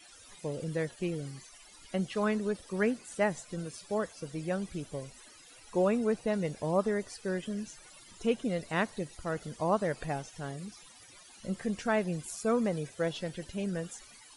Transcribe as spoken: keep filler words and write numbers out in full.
in their feelings, and joined with great zest in the sports of the young people, going with them in all their excursions, taking an active part in all their pastimes, and contriving so many fresh entertainments